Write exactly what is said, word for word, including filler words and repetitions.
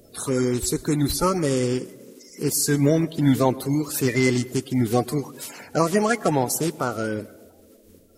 entre ce que nous sommes et, et ce monde qui nous entoure, ces réalités qui nous entourent. Alors j'aimerais commencer par, euh,